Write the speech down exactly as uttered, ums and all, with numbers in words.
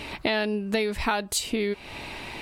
and they've had to